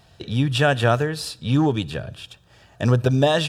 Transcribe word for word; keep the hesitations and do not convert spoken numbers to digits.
You judge others, you will be judged. And with the measure